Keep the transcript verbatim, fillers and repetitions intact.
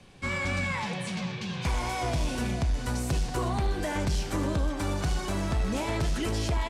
Эй, секундочку, не выключай.